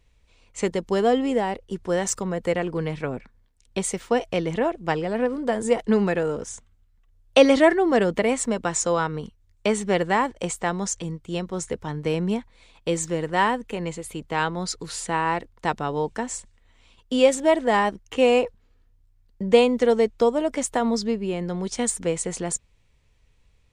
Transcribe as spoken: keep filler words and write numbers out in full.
se te pueda olvidar y puedas cometer algún error. Ese fue el error, valga la redundancia, número dos. El error número tres me pasó a mí. Es verdad, estamos en tiempos de pandemia, es verdad que necesitamos usar tapabocas y es verdad que dentro de todo lo que estamos viviendo muchas veces las